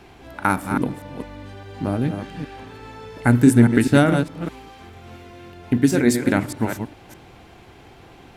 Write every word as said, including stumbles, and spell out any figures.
hazlo, ¿vale? Antes de empezar, empieza a respirar profundo.